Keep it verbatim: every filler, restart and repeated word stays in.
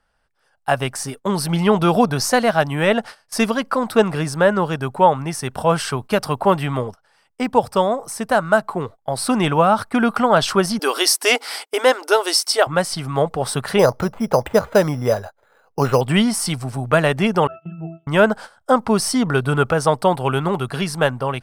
Avec ses onze millions d'euros de salaire annuel, c'est vrai qu'Antoine Griezmann aurait de quoi emmener ses proches aux quatre coins du monde. Et pourtant, c'est à Mâcon, en Saône-et-Loire, que le clan a choisi de rester et même d'investir massivement pour se créer un petit empire familial. Aujourd'hui, si vous vous baladez dans la ville bourguignonne, impossible de ne pas entendre le nom de Griezmann dans les